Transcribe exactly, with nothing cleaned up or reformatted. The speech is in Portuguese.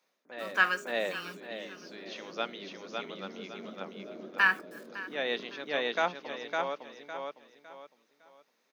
É, não tava sozinho. É, isso, isso. Tinha uns amigos, tinha uns amigos, amigos, amigos, amigos. Ah, tá. E aí a gente entrou no carro, fomos embora, fomos embora.